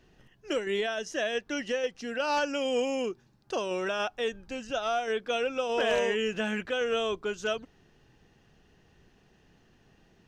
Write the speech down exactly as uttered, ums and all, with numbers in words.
दुनिया से तुझे चुरा लूं, थोड़ा इंतजार कर लो, मेरी धड़कनों को सब